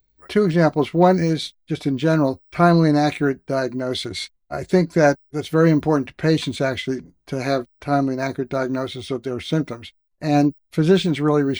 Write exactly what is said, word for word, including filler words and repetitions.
Two examples. One is just in general, timely and accurate diagnosis. I think that that's very important to patients, actually, to have timely and accurate diagnosis of their symptoms. And physicians really